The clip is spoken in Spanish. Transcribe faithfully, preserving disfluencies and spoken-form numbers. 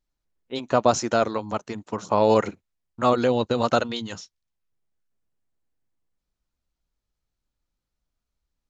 Incapacitarlos, Martín, por favor. No hablemos de matar niños.